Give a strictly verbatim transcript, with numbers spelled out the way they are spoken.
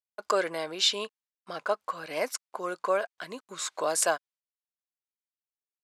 करण्याविशीं म्हाका खरेंच कळकळ आनी हुस्को आसा.